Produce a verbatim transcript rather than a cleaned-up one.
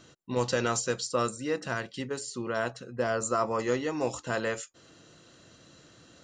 متناسب سازی ترکیب صورت در زوایای مختلف